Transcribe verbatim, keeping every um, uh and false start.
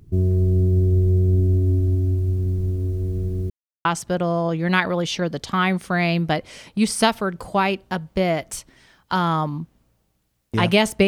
Hospital, you're not really sure the time frame, but you suffered quite a bit. Um, yeah. I guess